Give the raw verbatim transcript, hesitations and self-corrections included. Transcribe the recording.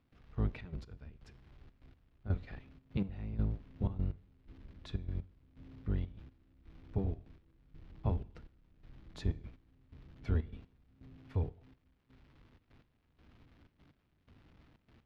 for a count of eight. Okay, inhale, one, two, three, four, hold, two, three, four.